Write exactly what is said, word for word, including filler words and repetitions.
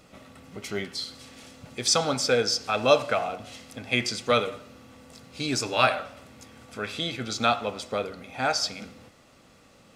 which reads, "If someone says, 'I love God,' and hates his brother, he is a liar. For he who does not love his brother whom he has seen